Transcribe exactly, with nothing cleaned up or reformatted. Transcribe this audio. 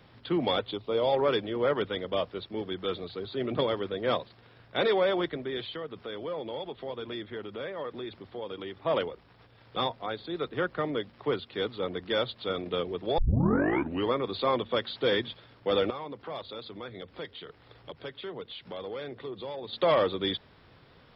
too much if they already knew everything about this movie business. They seem to know everything else. Anyway, we can be assured that they will know before they leave here today, or at least before they leave Hollywood. Now, I see that here come the quiz kids and the guests, and uh, with Walter, we'll enter the sound effects stage, where they're now in the process of making a picture. A picture which, by the way, includes all the stars of these